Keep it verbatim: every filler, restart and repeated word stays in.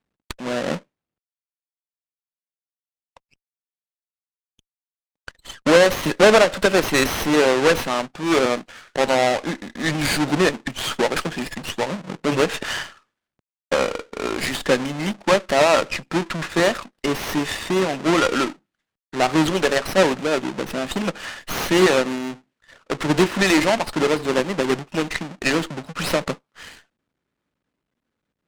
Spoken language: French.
Ouais. Ouais, c'est, ouais, voilà, tout à fait. C'est, c'est, euh, ouais, c'est un peu euh, pendant une, une journée, une soirée, je crois que c'est juste une soirée. Bon, bref, euh, euh, jusqu'à minuit, quoi. T'as, tu peux tout faire et c'est fait. En gros, la, le- la raison derrière ça, au-delà de, bah, c'est un film, c'est euh, pour défouler les gens parce que le reste de l'année, bah, il y a beaucoup moins de crimes. Et les gens sont beaucoup plus sympas.